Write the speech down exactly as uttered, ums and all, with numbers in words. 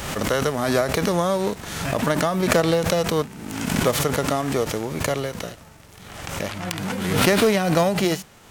पड़ता है, तो वहाँ जाके तो वहाँ वो अपना काम भी कर लेता है, तो दफ्तर का काम जो होता है वो भी कर लेता है। क्या कोई यहाँ गाँव की